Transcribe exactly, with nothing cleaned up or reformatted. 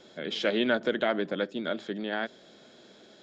الشاهين هترجع بتلاتين ألف جنيه عادي.